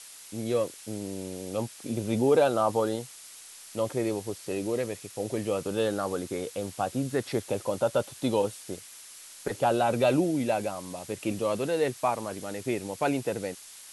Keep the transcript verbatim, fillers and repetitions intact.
io mh, non- il rigore al Napoli non credevo fosse rigore perché comunque il giocatore del Napoli che enfatizza e cerca il contatto a tutti i costi, perché allarga lui la gamba, perché il giocatore del Parma rimane fermo, fa l'intervento.